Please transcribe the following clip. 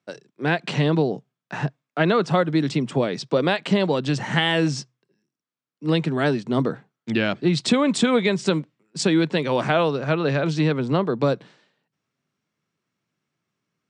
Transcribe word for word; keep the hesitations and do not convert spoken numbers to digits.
uh, Matt Campbell. I know it's hard to beat a team twice, but Matt Campbell just has Lincoln Riley's number. Yeah, he's two and two against him. So you would think, oh, how how do they how does he have his number? But